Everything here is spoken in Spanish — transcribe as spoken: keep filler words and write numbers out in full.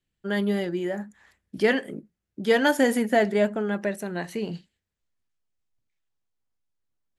un año de vida. Yo, yo no sé si saldría con una persona así.